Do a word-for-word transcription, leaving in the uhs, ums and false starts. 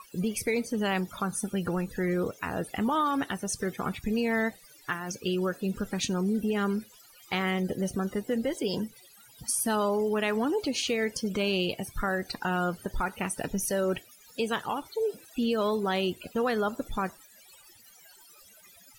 the experiences that I'm constantly going through as a mom, as a spiritual entrepreneur, as a working professional medium, and this month has been busy. So what I wanted to share today as part of the podcast episode is I often feel like, though I love the pod,